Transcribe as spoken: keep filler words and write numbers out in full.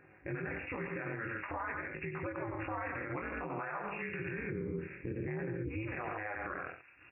And the next choice down here is private. If you click on private, what it allows you to do is add an email address.